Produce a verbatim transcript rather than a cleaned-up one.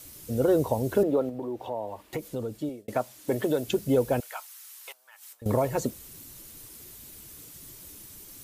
เรื่องของเครื่องยนต์ Blue Core Technology นะครับเป็นเครื่องยนต์ชุดเดียวกันกับ เอ็น แม็กซ์ หนึ่งร้อยห้าสิบ